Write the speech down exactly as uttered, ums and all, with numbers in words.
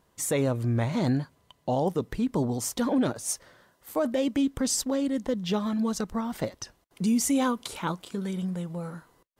say of man, all the people will stone us, for they be persuaded that John was a prophet. Do you see how calculating they were?